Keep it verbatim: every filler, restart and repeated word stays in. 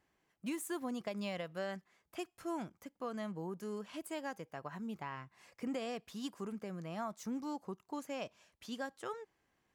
뉴스 보니까요, 여러분. 태풍, 특보는 모두 해제가 됐다고 합니다. 근데 비 구름 때문에요. 중부 곳곳에 비가 좀